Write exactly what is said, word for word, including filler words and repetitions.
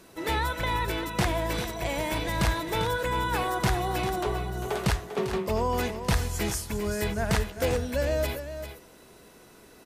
Hoy si suena el teléfono